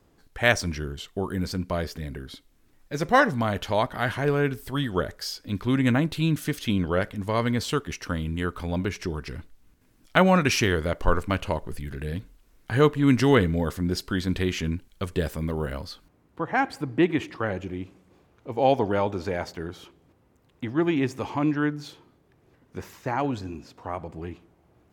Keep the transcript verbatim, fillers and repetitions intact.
passengers or innocent bystanders. As a part of my talk, I highlighted three wrecks, including a nineteen fifteen wreck involving a circus train near Columbus, Georgia. I wanted to share that part of my talk with you today. I hope you enjoy more from this presentation of Death on the Rails. Perhaps the biggest tragedy of all the rail disasters, it really is the hundreds, the thousands probably,